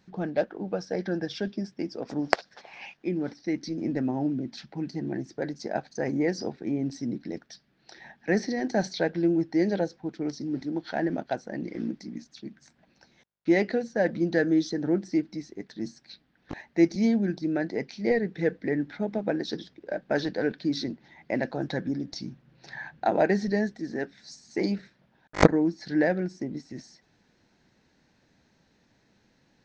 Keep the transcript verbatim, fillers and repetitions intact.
conduct oversight on the shocking state of roads in Ward thirteen in the Mangaung Metropolitan Municipality after years of A N C neglect. Residents are struggling with dangerous potholes in Modimokhane, Makasane and Mutivi streets. Vehicles are being damaged and road safety is at risk. The D A will demand a clear repair plan, proper budget allocation and accountability. Our residents deserve safe roads, reliable services.